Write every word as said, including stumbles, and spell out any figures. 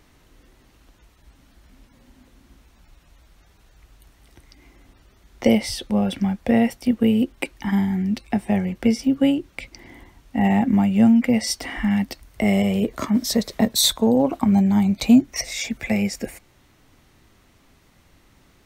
This was my birthday week and a very busy week. Uh, my youngest had a concert at school on the nineteenth. She plays the